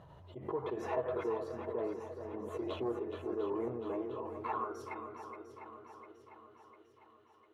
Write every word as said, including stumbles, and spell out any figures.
He put his head close in place and secured it with a ring made of camel skin.